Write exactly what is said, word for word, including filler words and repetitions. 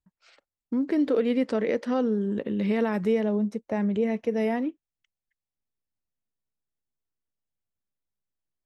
ممكن تقوليلي طريقتها ال- اللي هي العادية لو انت بتعمليها كده يعني؟